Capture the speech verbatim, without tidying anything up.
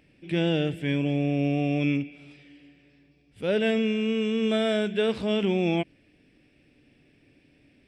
كافرون فلما دخلوا